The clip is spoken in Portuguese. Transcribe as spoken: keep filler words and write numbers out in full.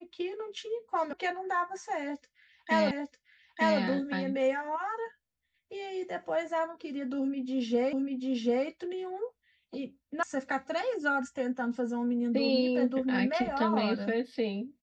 aqui não tinha como, porque não dava certo. Ela, é, ela é, dormia é. meia hora, e aí depois ela não queria dormir de jeito, dormir de jeito nenhum. E nossa, você ficar três horas tentando fazer um menino Sim, dormir, pra dormir aqui meia também hora. Foi assim.